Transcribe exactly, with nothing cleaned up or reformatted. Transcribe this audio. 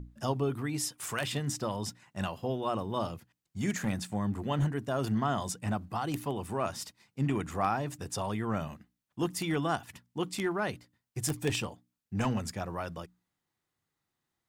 elbow grease, fresh installs, and a whole lot of love, you transformed one hundred thousand miles and a body full of rust into a drive that's all your own. Look to your left. Look to your right. It's official. No one's got a ride like